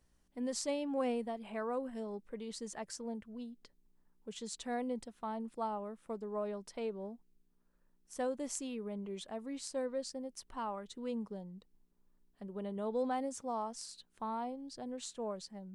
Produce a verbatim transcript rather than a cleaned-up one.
in the same way that Harrow Hill produces excellent wheat, which is turned into fine flour for the royal table, so the sea renders every service in its power to England, and when a nobleman is lost, finds and restores him.